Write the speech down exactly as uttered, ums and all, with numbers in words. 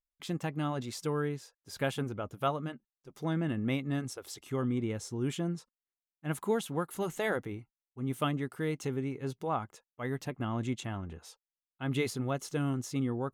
Action technology stories, discussions about development, deployment, and maintenance of secure media solutions, and of course, workflow therapy when you find your creativity is blocked by your technology challenges. I'm Jason Whetstone, Senior Workflow